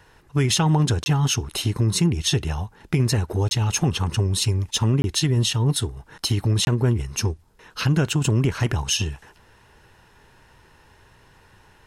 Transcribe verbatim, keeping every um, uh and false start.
为伤亡者家属提供心理治疗，并在国家创伤中心成立支援小组，提供相关援助。韩德洙总理还表示，